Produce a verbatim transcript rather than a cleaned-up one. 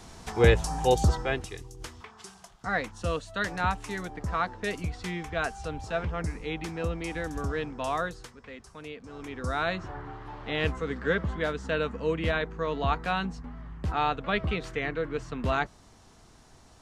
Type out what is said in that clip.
with full suspension. Alright, so starting off here with the cockpit, you can see we've got some seven hundred eighty millimeter Marin bars with a twenty-eight millimeter rise. And for the grips, we have a set of O D I Pro lock-ons. Uh, the bike came standard with some black